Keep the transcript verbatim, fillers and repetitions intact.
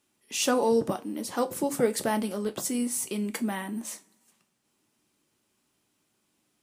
Show All button is helpful for expanding ellipses in commands.